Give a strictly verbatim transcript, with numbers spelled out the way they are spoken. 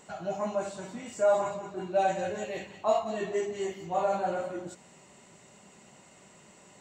मोहम्मद शफी साहब रहमतुल्लाह अलैह ने अपने बेटे मौलाना रफी